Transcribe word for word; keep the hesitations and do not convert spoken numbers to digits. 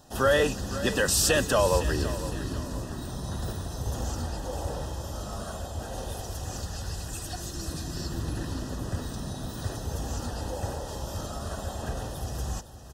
Pray, get their scent all over you.